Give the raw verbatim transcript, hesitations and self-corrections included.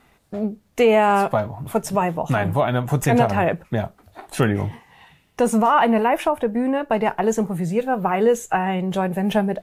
Der zwei Wochen. Vor zwei Wochen. Nein, vor einer, vor zehn Anderthalb. Tagen. Ja, Entschuldigung. Das war eine Live-Show auf der Bühne, bei der alles improvisiert war, weil es ein Joint Venture mit